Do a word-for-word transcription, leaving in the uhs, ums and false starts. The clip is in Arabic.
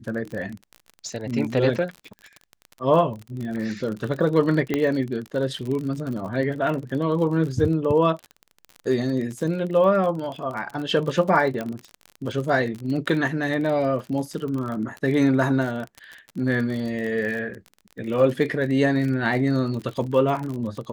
ثلاثة يعني. سنتين بالنسبة ثلاثة. لك اه يعني انت انت فاكر اكبر منك ايه يعني ثلاث شهور مثلا او حاجة؟ لا انا بكلمك اكبر منك في السن اللي هو يعني السن اللي هو مح- انا شايف بشوفها عادي عامة. بشوفها عادي. ممكن احنا هنا في مصر م- محتاجين ان احنا ن... ن... اللي هو الفكرة دي يعني ان عادي نتقبلها احنا ونتقبلها